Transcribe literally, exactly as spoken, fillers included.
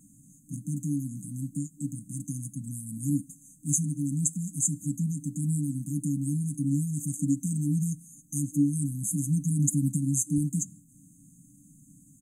Por parte de Montenegro y por parte de la Comunidad de Madrid. Eso es lo que demuestra ese objetivo que tiene el decreto de Madrid, la Comunidad, de facilitar la vida al ciudadano. Eso es lo que deben estar los estudiantes